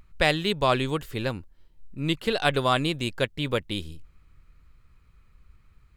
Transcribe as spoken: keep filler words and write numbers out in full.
पैह्‌ली Bollywood film Nikhil Advani दी कट्टी-बट्टी ही।